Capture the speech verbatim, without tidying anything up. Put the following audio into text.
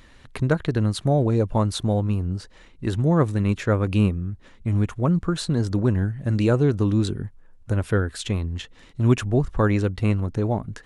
conducted in a small way upon small means, is more of the nature of a game, in which one person is the winner and the other the loser, than a fair exchange, in which both parties obtain what they want.